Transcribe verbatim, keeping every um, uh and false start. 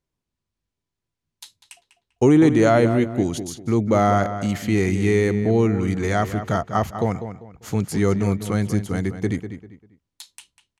Orílẹ̀-èdè Ivory Coast ló gba ife ẹ̀yẹ bọ́ọ̀lù ilẹ̀ Áfíríkà AFCON fún ti ọdún twenty twenty-three.